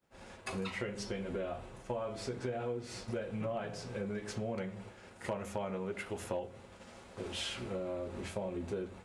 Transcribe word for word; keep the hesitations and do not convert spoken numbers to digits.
And then Trent spent about five or six hours that night and the next morning trying to find an electrical fault, which uh, we finally did.